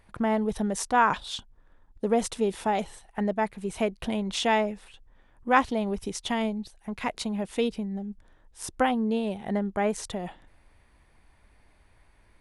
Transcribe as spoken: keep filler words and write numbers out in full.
a man with a moustache, the rest of his face and the back of his head clean-shaved, rattling with his chains and catching her feet in them, sprang near and embraced her.